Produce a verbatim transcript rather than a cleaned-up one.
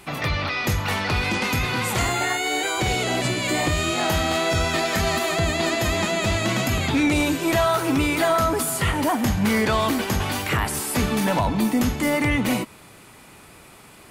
밀어 밀어 사랑으로 가슴에 멍든 때를